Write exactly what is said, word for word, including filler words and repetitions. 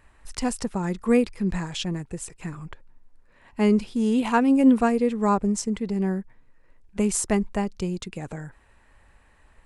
testified great compassion at this account, and he having invited Robinson to dinner, they spent that day together.